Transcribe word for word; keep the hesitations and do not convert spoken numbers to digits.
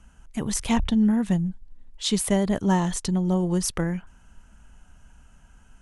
"It was Captain Mervyn," she said at last in a low whisper.